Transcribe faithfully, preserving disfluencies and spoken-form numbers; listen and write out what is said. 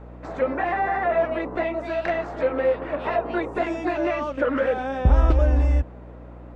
Everything's an instrument. Everything's an instrument.